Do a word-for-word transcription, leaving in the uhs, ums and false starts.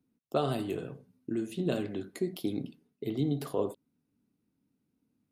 Par ailleurs, le village de Köking est limitrophe.